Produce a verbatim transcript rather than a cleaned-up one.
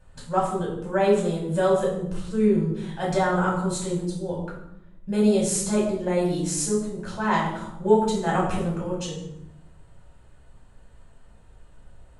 ruffled bravely in velvet and plume adown Uncle Stephen's Walk. Many a stately lady, silken clad, walked in that opulent orchard.